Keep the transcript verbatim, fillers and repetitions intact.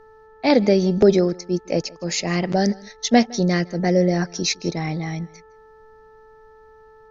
Erdei bogyót vitt egy kosárban, s megkínálta belőle a kis királylányt.